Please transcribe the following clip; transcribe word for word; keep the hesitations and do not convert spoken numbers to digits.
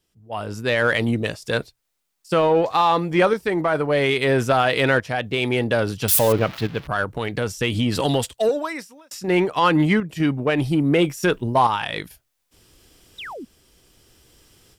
was there and you missed it. So um, the other thing, by the way, is uh, in our chat, Damien does, just following up to the prior point, does say he's almost always listening on YouTube when he makes it live.